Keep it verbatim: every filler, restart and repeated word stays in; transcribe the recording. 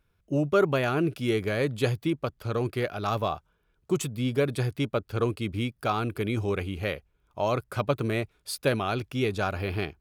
اوپر بیان کیے گئے جہتی پتھروں کے علاوہ کچھ دیگر جہتی پتھروں کی بھی کان کنی ہو رہی ہے اور کھپت میں استعمال کیے جا رہے ہیں۔